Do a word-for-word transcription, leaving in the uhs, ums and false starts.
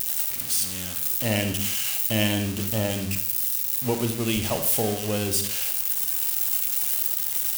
Yeah. And and and what was really helpful was